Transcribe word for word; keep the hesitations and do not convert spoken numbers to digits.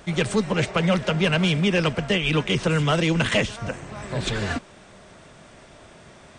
Y el fútbol español también a mí. Mire Lopetegui lo que hizo en el Madrid, una gesta. Sí.